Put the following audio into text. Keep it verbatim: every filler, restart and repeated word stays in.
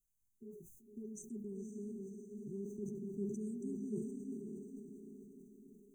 फिर उसके बाद में